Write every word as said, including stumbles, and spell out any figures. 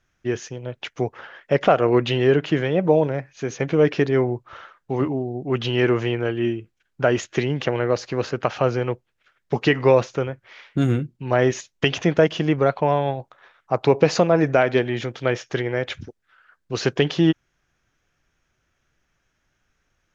E assim, né? Tipo, é claro, o dinheiro que vem é bom, né? Você sempre vai querer o, o, o, o dinheiro vindo ali da stream, que é um negócio que você tá fazendo porque gosta, né? Uhum. Mas tem que tentar equilibrar com a, a tua personalidade ali junto na stream, né? Tipo, você tem que